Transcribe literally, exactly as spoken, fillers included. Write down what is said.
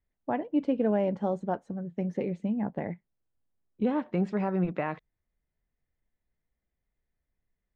Why don't you take it away and tell us about some of the things that you're seeing out there? Yeah, thanks for having me back.